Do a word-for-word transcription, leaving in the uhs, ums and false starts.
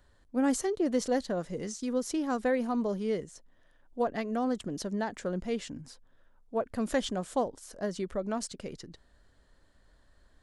When I send you this letter of his, you will see how very humble he is, what acknowledgments of natural impatience, what confession of faults, as you prognosticated.